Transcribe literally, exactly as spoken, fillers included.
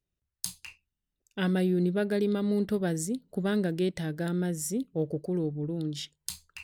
Amayuuni bagalima mu ntobazi kubanga geetaaga amazzi okukula obulungi.